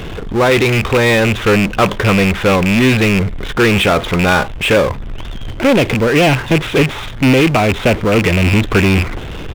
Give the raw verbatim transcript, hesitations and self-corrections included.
writing plans for an upcoming film using screenshots from that show. I think that could work, yeah. It's, it's made by Seth Rogen, and he's pretty